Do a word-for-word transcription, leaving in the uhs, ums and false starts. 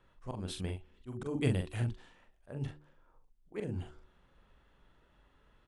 Promise me you'll go in it and, and win.